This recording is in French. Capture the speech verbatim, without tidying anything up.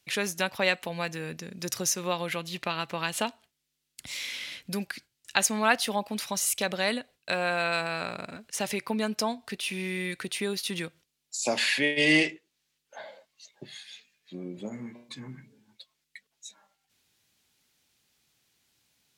quelque chose d'incroyable pour moi de, de, de te recevoir aujourd'hui par rapport à ça. Donc, à ce moment-là, tu rencontres Francis Cabrel. Euh, ça fait combien de temps que tu, que tu es au studio ? Ça fait... vingt...